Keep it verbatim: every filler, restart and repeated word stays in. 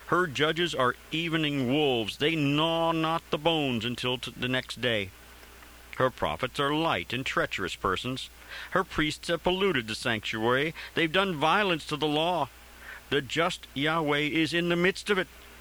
Her judges are evening wolves. They gnaw not the bones until t- the next day. Her prophets are light and treacherous persons. Her priests have polluted the sanctuary. They've done violence to the law. The just Yahweh is in the midst of it.